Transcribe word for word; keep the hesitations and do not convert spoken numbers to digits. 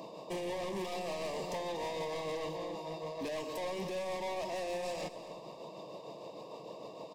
وما طغى لقد رأى